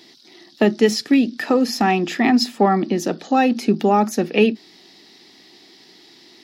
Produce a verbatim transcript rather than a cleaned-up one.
A discrete cosine transform is applied to blocks of eight